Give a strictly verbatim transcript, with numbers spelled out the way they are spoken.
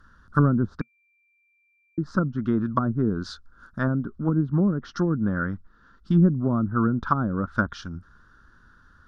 Her understanding is subjugated by his, and, what is more extraordinary, he had won her entire affection.